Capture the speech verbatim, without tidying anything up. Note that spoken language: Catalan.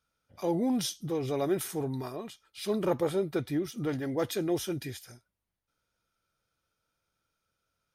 Alguns dels elements formals són representatius del llenguatge noucentista.